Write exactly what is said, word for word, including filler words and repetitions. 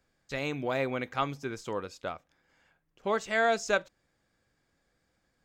same way when it comes to this sort of stuff. Torterra Septimina